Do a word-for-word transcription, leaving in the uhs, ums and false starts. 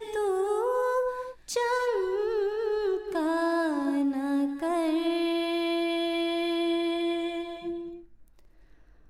तू चमका न कर।